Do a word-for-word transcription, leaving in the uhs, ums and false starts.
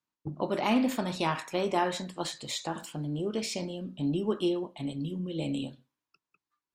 Op het einde van het jaar tweeduizend was het de start van een nieuw decennium, een nieuwe eeuw en een nieuw millennium.